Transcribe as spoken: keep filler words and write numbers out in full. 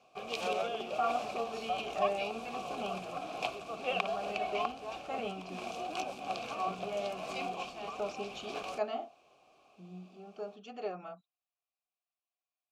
Ele fala sobre é, envelhecimento de uma maneira bem diferente. Ele é de questão científica, né? E, e um tanto de drama.